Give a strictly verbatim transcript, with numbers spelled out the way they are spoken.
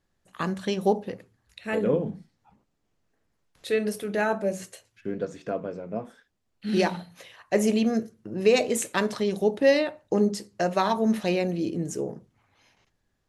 André Ruppel. Hallo, Hallo, schön, dass du da bist. schön, dass ich dabei sein darf. Ja, also ihr Lieben, wer ist André Ruppel und äh, warum feiern wir ihn so?